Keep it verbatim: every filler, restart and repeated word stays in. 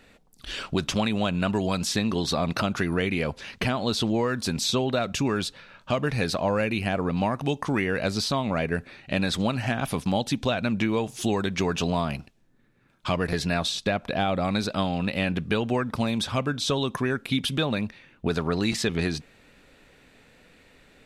With twenty-one number one singles on country radio, countless awards, and sold-out tours, Hubbard has already had a remarkable career as a songwriter and as one half of multi-platinum duo Florida Georgia Line. Hubbard has now stepped out on his own, and Billboard claims Hubbard's solo career keeps building with the release of his